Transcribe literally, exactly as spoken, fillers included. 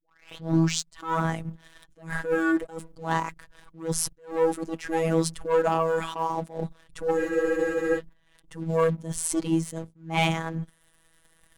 First time, the herd of black will spill over the trails toward our hovel, toward, toward the cities of man.